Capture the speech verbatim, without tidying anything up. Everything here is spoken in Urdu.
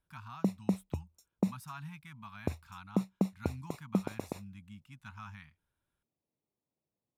کہا دوستو مصالحے کے بغیر کھانا رنگوں کے بغیر زندگی کی طرح ہے۔